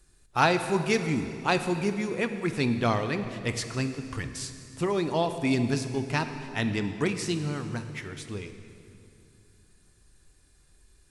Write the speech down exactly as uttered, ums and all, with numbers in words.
I forgive you, I forgive you everything, darling, exclaimed the prince, throwing off the invisible cap and embracing her rapturously.